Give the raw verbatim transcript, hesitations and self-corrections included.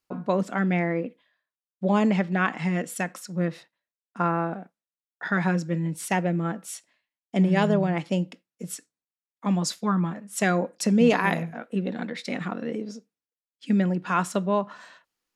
both are married. One have not had sex with uh, her husband in seven months. And the other one, I think it's almost four months. So to me, I Okay. don't even understand how that is humanly possible.